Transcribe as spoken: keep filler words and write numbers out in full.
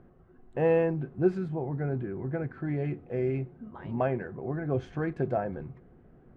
And this is what we're going to do. We're going to create a miner. miner, but we're going to go straight to diamond.